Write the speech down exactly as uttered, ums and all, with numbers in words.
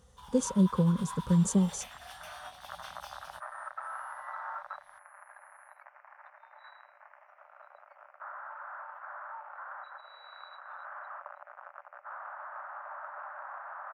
This acorn is the princess.